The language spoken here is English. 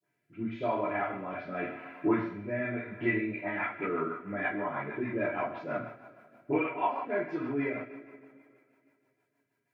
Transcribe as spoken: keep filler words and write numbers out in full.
we saw what happened last night, was them getting after Matt Ryan. I think that helps them. But offensively,